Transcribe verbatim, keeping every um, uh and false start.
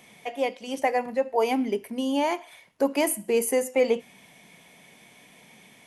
कि एटलीस्ट अगर मुझे पोएम लिखनी है तो किस बेसिस पे लिख